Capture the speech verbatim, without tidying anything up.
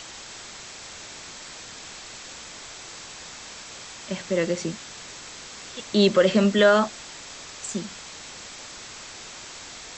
Espero que sí. Y por ejemplo, sí.